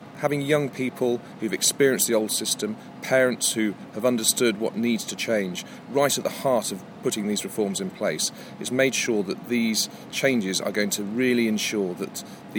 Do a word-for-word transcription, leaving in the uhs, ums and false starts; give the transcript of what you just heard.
Having young people who've experienced the old system, parents who have understood what needs to change, right at the heart of putting these reforms in place, it's made sure that these changes are going to really ensure that